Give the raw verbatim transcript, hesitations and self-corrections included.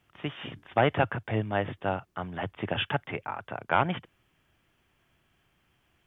zweiter Kapellmeister am Leipziger Stadttheater. Gar nicht